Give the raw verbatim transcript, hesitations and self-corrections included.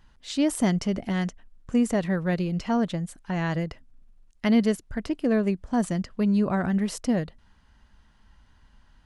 She assented, and, pleased at her ready intelligence, I added, "And it is particularly pleasant when you are understood."